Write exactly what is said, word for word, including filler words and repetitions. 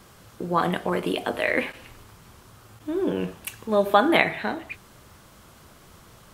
one or the other. Hmm, a little fun there, huh?